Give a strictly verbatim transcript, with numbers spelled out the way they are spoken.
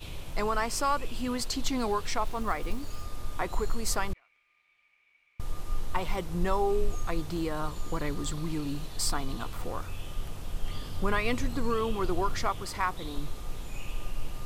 And when I saw that he was teaching a workshop on writing, I quickly signed up. I had no idea what I was really signing up for. When I entered the room where the workshop was happening,